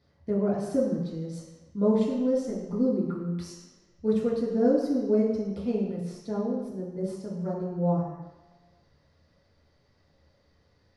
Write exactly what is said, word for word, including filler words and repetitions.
There were assemblages, motionless and gloomy groups, which were to those who went and came as stones in the midst of running water.